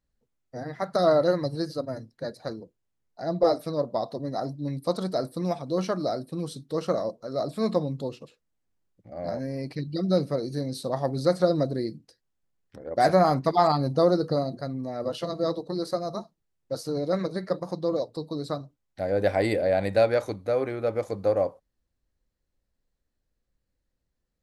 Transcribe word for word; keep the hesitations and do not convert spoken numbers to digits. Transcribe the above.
يعني حتى ريال مدريد زمان كانت حلوة، أيام بقى ألفين وأربعتاشر، من من فترة ألفين وحداشر ل ألفين وستاشر أو ل ألفين وتمنتاشر. اه. يعني كانت جامدة الفرقتين الصراحة، بالذات ريال مدريد. هي بعيدا بصراحة. عن طبعا عن الدوري اللي كان كان برشلونة بياخده كل سنة ده، بس ريال مدريد كان بياخد دوري أبطال كل سنة. ايوه دي حقيقة، يعني ده بياخد دوري وده بياخد دوري ابطال.